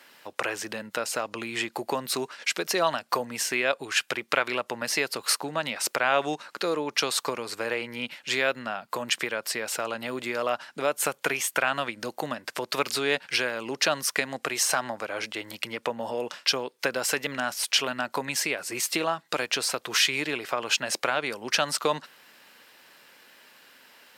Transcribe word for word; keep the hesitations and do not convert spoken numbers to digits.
Prezidenta sa blíži ku koncu. Špeciálna komisia už pripravila po mesiacoch skúmania správu, ktorú čoskoro zverejní. Žiadna konšpirácia sa ale neudiala. dvadsaťtri stránový dokument potvrdzuje, že Lučanskému pri samovražde nik nepomohol. Čo teda sedemnásťčlenná komisia zistila, prečo sa tu šírili falošné správy o Lučanskom,